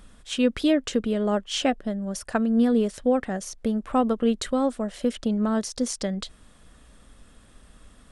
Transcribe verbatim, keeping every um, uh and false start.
She appeared to be a large ship and was coming nearly athwart us, being probably twelve or fifteen miles distant.